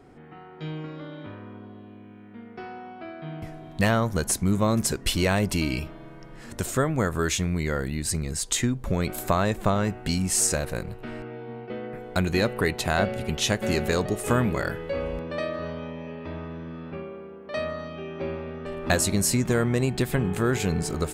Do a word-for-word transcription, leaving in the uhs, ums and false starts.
Now let's move on to P I D. The firmware version we are using is two point five five B seven. Under the Upgrade tab, you can check the available firmware. As you can see, there are many different versions of the